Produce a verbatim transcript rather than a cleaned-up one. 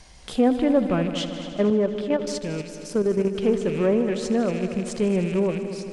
Camped in a bunch, and we have camp stoves so that in case of rain or snow we can stay indoors.